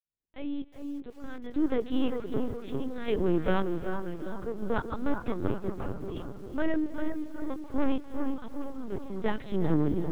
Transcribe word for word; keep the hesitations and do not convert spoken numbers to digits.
ꯑꯩ ꯗꯨꯀꯥꯟ ꯑꯗꯨꯗꯒꯤ ꯁꯤꯅꯤꯡꯉꯥꯏ ꯑꯣꯏꯕ ꯑꯀꯛꯅꯕ ꯑꯃꯠꯇ ꯂꯩꯇꯕ ꯃꯔꯝ ꯃꯔꯝ ꯑꯩꯈꯣꯏ ꯑꯍꯣꯡꯕ ꯆꯤꯟꯖꯥꯛꯁꯤꯡ ꯑꯃꯅꯤ